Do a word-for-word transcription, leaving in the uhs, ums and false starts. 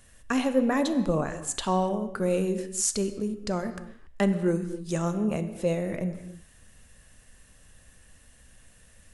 I have imagined Boaz tall, grave, stately, dark, and Ruth young and fair and